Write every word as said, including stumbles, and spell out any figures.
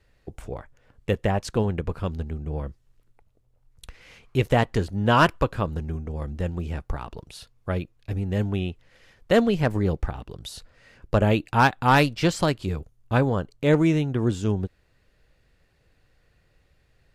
for, that that's going to become the new norm. If that does not become the new norm, then we have problems, right? I mean, then we then we have real problems. But I, I, I just like you, I want everything to resume